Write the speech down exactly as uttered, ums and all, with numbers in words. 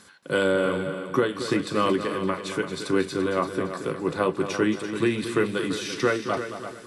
Um, great to see Tonali getting match fitness to Italy. I think that would help a treat. Pleased for him that he's straight back